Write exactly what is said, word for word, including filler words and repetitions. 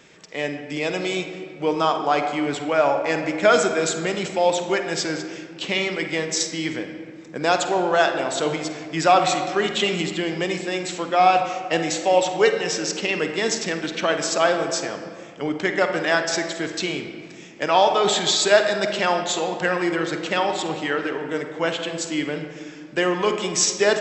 And the enemy will not like you as well. And because of this, many false witnesses came against Stephen. And that's where we're at now. So he's, he's obviously preaching. He's doing many things for God. And these false witnesses came against him to try to silence him. And we pick up in Acts six fifteen. And all those who sat in the council, apparently there was a council here that were going to question Stephen. They were looking steadfastly